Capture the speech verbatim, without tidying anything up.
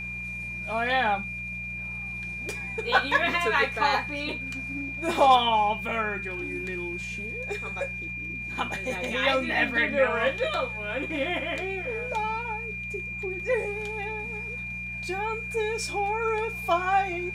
Oh yeah. Did you have my coffee? Oh, Virgil, you little shit. How about Kiki? You'll never know. The original one. Light within, chant this horrifying